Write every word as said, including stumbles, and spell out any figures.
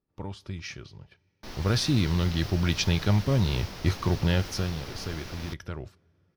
просто исчезнуть. В России многие публичные компании, их крупные акционеры, советы директоров